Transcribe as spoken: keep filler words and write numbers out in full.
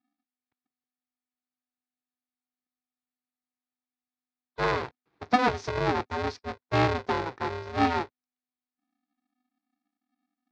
すごい楽しかったみたいな感じで、